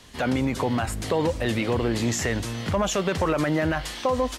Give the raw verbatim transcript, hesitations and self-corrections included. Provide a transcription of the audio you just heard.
También y comas todo el vigor del ginseng. Toma shot B por la mañana todos